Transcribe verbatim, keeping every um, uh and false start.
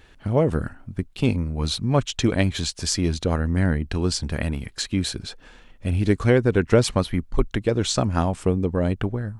However, the king was much too anxious to see his daughter married to listen to any excuses, and he declared that a dress must be put together somehow for the bride to wear.